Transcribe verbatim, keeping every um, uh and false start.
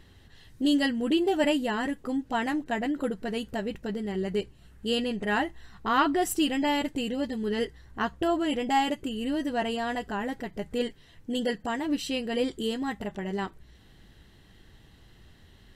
நீங்கள் முடிந்தவரை யாருக்கும் பணம் கடன் கொடுப்பதை தவிர்ப்பது நல்லது. ஏனென்றால் ஆகஸ்ட் இரண்டாயிரத்தி இருபது முதல் அக்டோபர் இரண்டாயிரத்தி இருபது வரையான காலகட்டத்தில் நீங்கள் பண விஷயங்களில் ஏமாற்றப்படலாம்.